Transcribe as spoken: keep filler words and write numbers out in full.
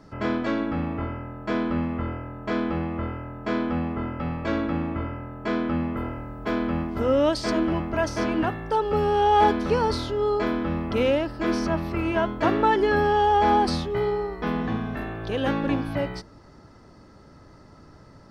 Δώσε μου πράσινα απ' τα μάτια σου και χρυσαφή απ' τα μαλλιά σου και έλα πριν φέξει